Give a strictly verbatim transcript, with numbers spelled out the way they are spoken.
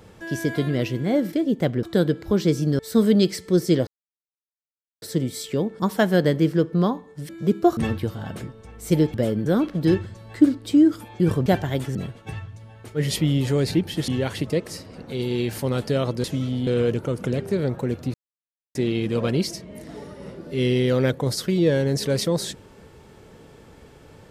qui s'est tenu à Genève, véritables porteurs de projets innovants sont venus exposer leurs solutions en faveur d'un développement des ports durables. C'est le bon exemple de culture urbaine par exemple. Moi, je suis Joris Lips, je suis architecte et fondateur de, de Cloud Collective, un collectif d'urbanistes. Et on a construit une installation